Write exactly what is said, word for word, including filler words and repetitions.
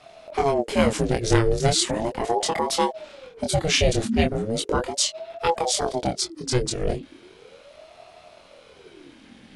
Having carefully examined this relic of antiquity, he took a sheet of paper from his pocket and consulted it attentively.